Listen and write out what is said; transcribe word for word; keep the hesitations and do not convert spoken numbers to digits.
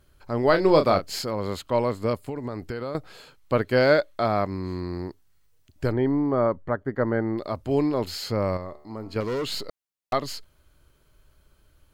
Enguany novetats a les escoles de Formentera perquè um, tenim uh, pràcticament a punt els uh, menjadors.